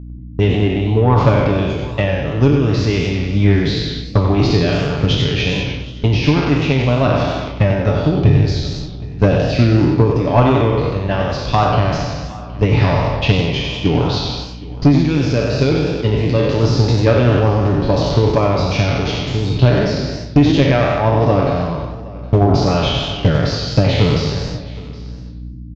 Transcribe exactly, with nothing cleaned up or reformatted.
It made me more effective and literally saved me years of wasted effort and frustration. In short, they've changed my life, and the hope is that through both the audiobook and now this podcast, they help change yours. Please enjoy this episode, and if you'd like to listen to the other one hundred plus profiles and chapters from Tools of Titans, please check out audible dot com forward slash Ferris. Thanks for listening.